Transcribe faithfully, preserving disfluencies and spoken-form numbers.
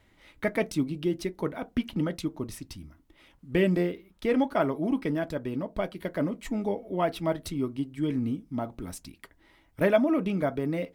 kaka tiyo gi geche kod apikni matiyo kod sitima. Bende ker mokalo Uhuru Kenyatta be nopaki kaka nochungo wach mar tiyo gi jwelni mag plastik. Raila Amolo Odinga be ne